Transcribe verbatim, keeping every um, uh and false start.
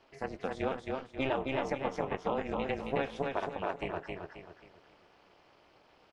esta situación y la audiencia por sobre todo divide el esfuerzo para combatirla.